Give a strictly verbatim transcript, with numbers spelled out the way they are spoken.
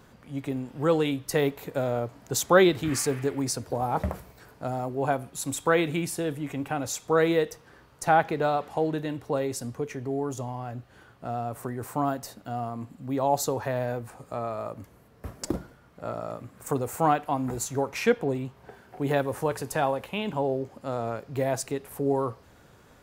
You can really take uh, the spray adhesive that we supply. Uh, we'll have some spray adhesive. You can kind of spray it, tack it up, hold it in place, and put your doors on uh, for your front. Um, we also have, uh, uh, for the front on this York Shipley, we have a Flexitalic handhole uh, gasket for